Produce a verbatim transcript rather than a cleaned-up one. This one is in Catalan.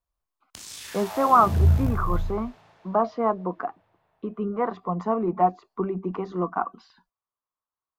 El seu altre fill José va ser advocat i tingué responsabilitats polítiques locals.